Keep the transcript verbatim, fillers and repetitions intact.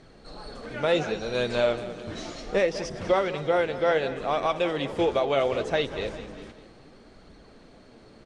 Amazing, and then um, yeah, it's just growing and growing and growing, and I, I've never really thought about where I want to take it.